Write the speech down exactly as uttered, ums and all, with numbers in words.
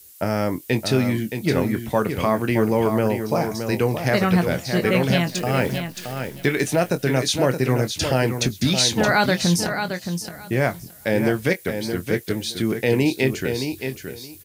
Um, until you, um, you know, you're part of you know, poverty or lower middle class. They don't have they a defense. Have, they, they don't have time. Have time. It's not that they're not smart. They don't have time to be smart. There are other concerns. There are other concerns. Yeah, and they're victims. They're victims to any interest. Any interest.